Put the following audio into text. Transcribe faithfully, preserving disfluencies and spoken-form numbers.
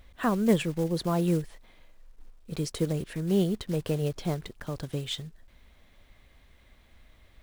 How miserable was my youth! It is too late for me to make any attempt at cultivation.